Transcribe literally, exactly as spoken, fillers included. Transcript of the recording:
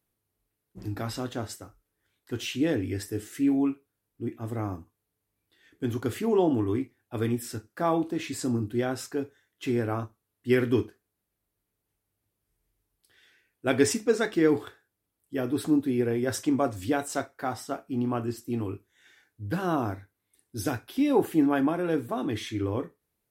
în casa aceasta, căci el este fiul lui Avraam. Pentru că Fiul omului a venit să caute și să mântuiască ce era pierdut. L-a găsit pe Zacheu, i-a adus mântuire, i-a schimbat viața, casa, inima, destinul. Dar Zacheu, fiind mai marele vameșilor,